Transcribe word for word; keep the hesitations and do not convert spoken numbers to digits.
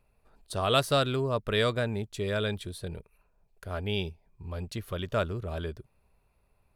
చాలా సార్లు ఆ ప్రయోగాన్ని చేయాలని చూసాను, కానీ మంచి ఫలితాలు రాలేదు.